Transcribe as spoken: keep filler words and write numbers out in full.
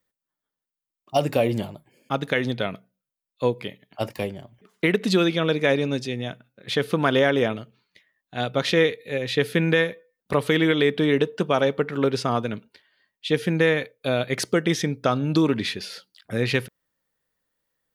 അത് കഴിഞ്ഞാണ് അത് കഴിഞ്ഞിട്ടാണ് ഓക്കെ അത് കഴിഞ്ഞാണ് എടുത്തു ചോദിക്കാനുള്ളൊരു കാര്യം എന്ന് വെച്ച് കഴിഞ്ഞാൽ ഷെഫ് മലയാളിയാണ്, പക്ഷേ ഷെഫിൻ്റെ പ്രൊഫൈലുകളിൽ ഏറ്റവും എടുത്ത് പറയപ്പെട്ടുള്ളൊരു സാധനം ഷെഫിൻ്റെ എക്സ്പെർട്ടീസ് ഇൻ തന്തൂർ ഡിഷസ്. അതായത് ഷെഫ്